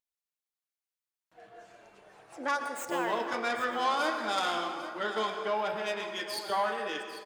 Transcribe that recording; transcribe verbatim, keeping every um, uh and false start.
It's about to start. Well, welcome everyone. Um, we're going to go ahead and get started. It's